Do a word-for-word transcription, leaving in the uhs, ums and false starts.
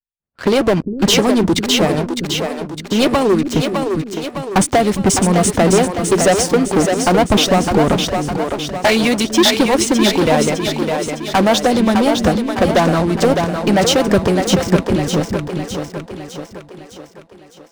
Хлебом и чего-нибудь к чаю. Не балуйте. Оставив письмо на столе и взяв сумку, она пошла в город. А ее детишки вовсе не гуляли. Она ждали момента, когда она уйдет, и начать готовить сюрпризы.